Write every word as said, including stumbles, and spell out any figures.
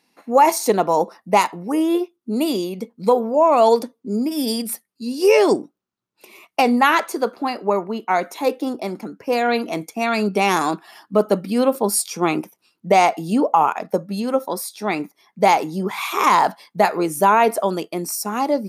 questionable that we need, the world needs you. And not to the point where we are taking and comparing and tearing down, but the beautiful strength that you are, the beautiful strength that you have that resides on the inside of